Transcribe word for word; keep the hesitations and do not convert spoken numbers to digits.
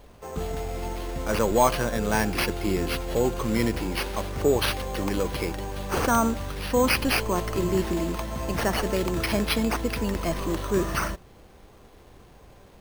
As the water and land disappears, whole communities are forced to relocate. Some forced to squat illegally, exacerbating tensions between ethnic groups.